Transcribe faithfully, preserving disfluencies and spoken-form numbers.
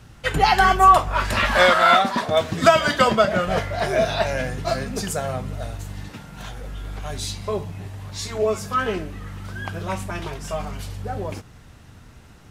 Yeah, no, no. Let me come back now. Chizaram, how is she? Oh, she was fine the last time I saw her. That was